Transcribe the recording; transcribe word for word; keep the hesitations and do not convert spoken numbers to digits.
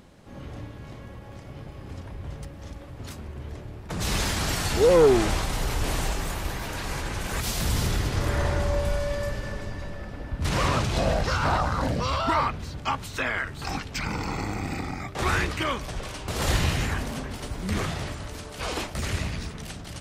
Whoa. Robs, upstairs! Flank him!